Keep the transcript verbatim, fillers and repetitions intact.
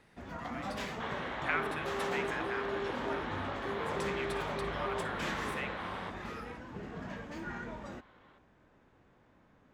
have to, to make that happen. We'll continue to, to monitor everything.